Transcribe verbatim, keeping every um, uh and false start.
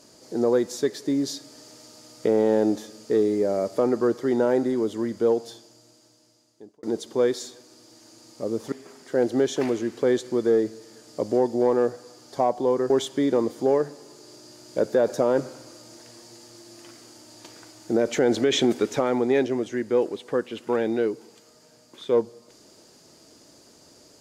in the late sixties, and a uh, Thunderbird three ninety was rebuilt and put in its place. Uh, the three transmission was replaced with a, a Borg-Warner top loader, four-speed on the floor at that time. And that transmission at the time when the engine was rebuilt was purchased brand new. So